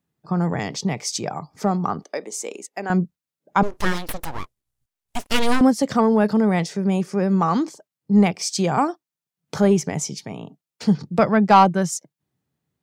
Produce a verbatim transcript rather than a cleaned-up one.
on a ranch next year for a month overseas, and I'm I'm dying to do it. If anyone wants to come and work on a ranch with me for a month next year, please message me. But regardless,